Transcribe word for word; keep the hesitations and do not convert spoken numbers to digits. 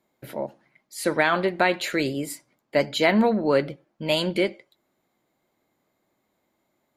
surrounded by trees, that General Wood named it